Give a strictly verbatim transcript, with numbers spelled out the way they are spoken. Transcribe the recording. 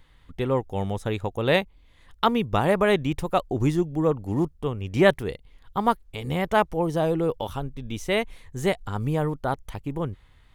হোটেলৰ কৰ্মচাৰীসকলে আমি বাৰে বাৰে দি থকা অভিযোগবোৰত গুৰুত্ব নিদিয়াটোৱে আমাক এনে এটা পৰ্যায়লৈ অশান্তি দিছে যে আমি আৰু তাত থাকিব